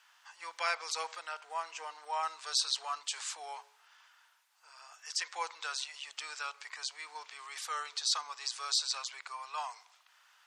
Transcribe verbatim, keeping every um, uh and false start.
your Bibles open at First John one, verses one to four. Uh, it's important as you, you do that because we will be referring to some of these verses as we go along.